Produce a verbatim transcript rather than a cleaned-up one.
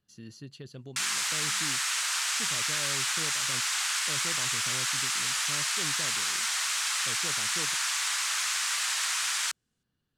其实是切身不明的，但是至少在社会保障呃社会保险相关制度里面，它现在的呃做法就